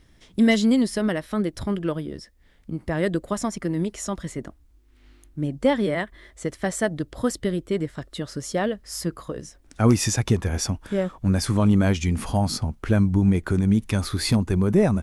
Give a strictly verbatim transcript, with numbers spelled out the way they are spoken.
Imaginez, nous sommes à la fin des Trente Glorieuses, une période de croissance économique sans précédent. Mais derrière, cette façade de prospérité des fractures sociales se creuse. Ah oui, c'est ça qui est intéressant. Yeah. On a souvent l'image d'une France en plein boom économique insouciante et moderne,